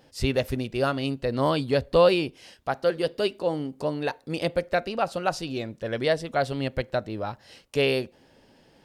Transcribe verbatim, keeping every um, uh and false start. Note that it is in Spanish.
Sí, definitivamente, ¿no? Y yo estoy, pastor, yo estoy con, con la, mis expectativas son las siguientes. Les voy a decir cuáles son mis expectativas. Que